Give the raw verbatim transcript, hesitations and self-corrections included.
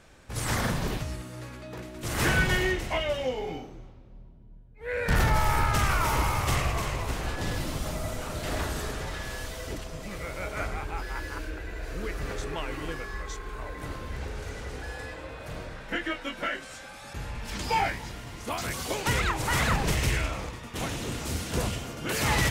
Witness my limitless power. Pick up the pace! Fight! Sonic boom!